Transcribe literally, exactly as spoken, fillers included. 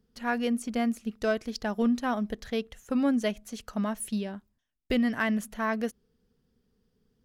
Tage-Inzidenz liegt deutlich darunter und beträgt fünfundsechzig Komma vier. Binnen eines Tages